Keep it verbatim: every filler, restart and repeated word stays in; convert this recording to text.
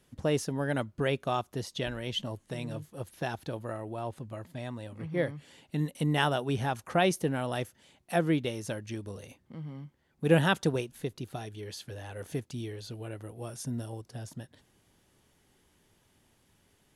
place, and we're going to break off this generational thing mm-hmm. of, of theft over our wealth of our family over mm-hmm. here. And and now that we have Christ in our life, every day is our Jubilee. Mm-hmm. We don't have to wait fifty-five years for that, or fifty years, or whatever it was in the Old Testament.